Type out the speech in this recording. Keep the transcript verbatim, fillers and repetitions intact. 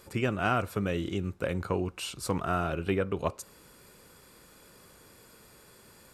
Ten är för mig inte en coach som är redo att